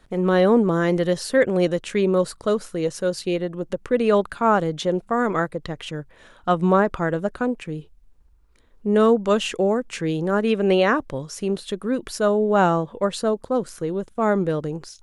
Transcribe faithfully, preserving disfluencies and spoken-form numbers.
In my own mind, it is certainly the tree most closely associated with the pretty old cottage and farm architecture of my part of the country. No bush or tree, not even the apple, seems to group so well or so closely with farm buildings.